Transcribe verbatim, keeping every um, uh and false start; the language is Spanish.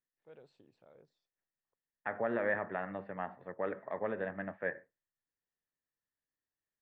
pero sí, ¿sabes? ¿A cuál la ves aplanándose más? O sea, ¿cuál, a cuál le tenés menos fe?